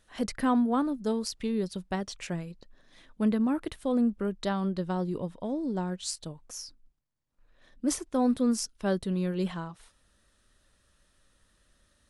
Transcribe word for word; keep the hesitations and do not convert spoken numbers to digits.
had come one of those periods of bad trade, when the market falling brought down the value of all large stocks. Mister Thornton's fell to nearly half.